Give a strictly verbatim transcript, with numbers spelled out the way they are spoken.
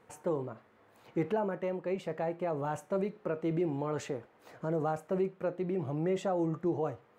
વાસ્તવમાં એટલા માટે એમ કહી શકાય કે આ વાસ્તવિક પ્રતિબિંબ મળશે અને વાસ્તવિક પ્રતિબિંબ હંમેશા ઉલટું હોય.